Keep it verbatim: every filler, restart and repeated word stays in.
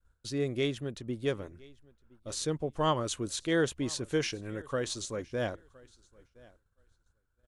the engagement to be given. A simple promise would scarce be sufficient in a crisis like that.